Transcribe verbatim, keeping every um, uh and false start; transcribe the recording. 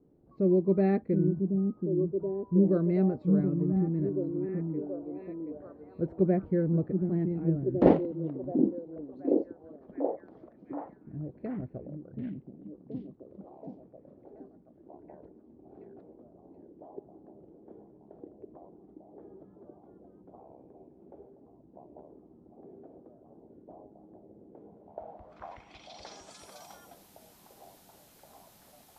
So we'll go back and move our mammoths around in two minutes. Let's go back here and look at Plant Island. Oh, camera fell over. Yeah.